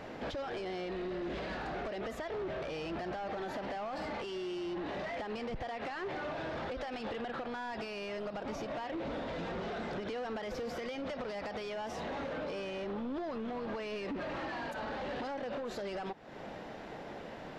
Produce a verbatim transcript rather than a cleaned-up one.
Yo, eh, por empezar, eh, encantada de conocerte a vos y también de estar acá. Esta es mi primera jornada que vengo a participar. Me digo que me pareció excelente porque acá te llevas eh, muy, muy buen, buenos recursos, digamos.